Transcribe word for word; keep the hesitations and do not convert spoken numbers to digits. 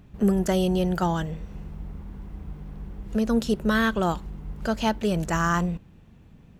มึงใจเย็นๆก่อนไม่ต้องคิดมากหรอกก็แค่เปลี่ยนจาน